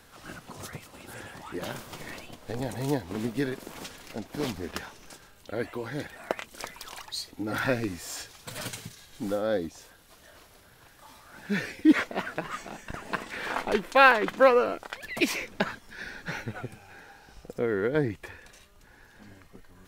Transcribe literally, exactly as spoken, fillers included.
I'm gonna go right away, Vinny. Yeah? You ready? Hang on, hang on. Let me get it on film here, Dale. All right, go ahead. All right, there he goes. Nice. Nice. All right. High five, brother. All right.